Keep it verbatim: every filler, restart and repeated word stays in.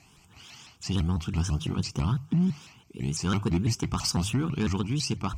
C'est jamais un truc de la ceinture, et cetera. Et c'est vrai qu'au début c'était par censure, et aujourd'hui c'est par